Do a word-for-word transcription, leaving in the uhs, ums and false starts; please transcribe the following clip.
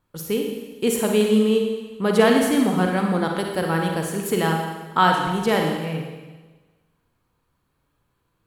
سے اس حویلی میں مجالس محرم منعقد کروانے کا سلسلہ آج بھی جاری ہے۔